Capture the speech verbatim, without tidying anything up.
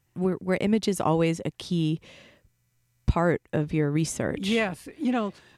were, were images always a key part of your research? Yes. You know,